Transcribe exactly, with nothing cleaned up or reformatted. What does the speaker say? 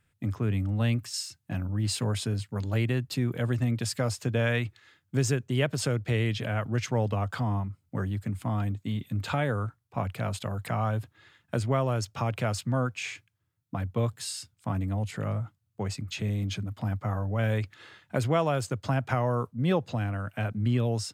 including links and resources related to everything discussed today, visit the episode page at rich roll dot com, where you can find the entire podcast archive, as well as podcast merch, my books, Finding Ultra, Voicing Change in the Plant Power Way, as well as the Plant Power Meal Planner at meals